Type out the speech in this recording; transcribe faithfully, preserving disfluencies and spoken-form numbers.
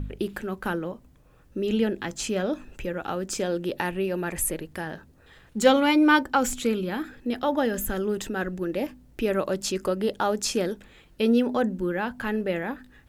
ik nokalo milion achiel piero auchiel gi ariyo mar sirikal. Jolweny mag Australia ne ogoyo salut mar bunde piero ochiko gi auchiel e nyim od bura Canberra